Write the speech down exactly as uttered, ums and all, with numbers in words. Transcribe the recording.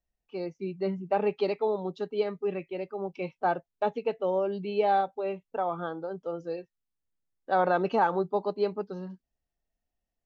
que sí necesita, requiere como mucho tiempo y requiere como que estar casi que todo el día pues trabajando, entonces la verdad me quedaba muy poco tiempo, entonces